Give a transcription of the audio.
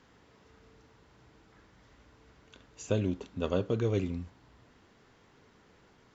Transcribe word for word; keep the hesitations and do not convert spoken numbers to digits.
салют давай поговорим